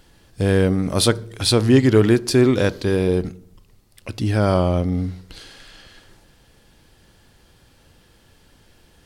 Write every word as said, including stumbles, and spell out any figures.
Øhm, og så, så virker det jo lidt til, at øh, de her... Øh,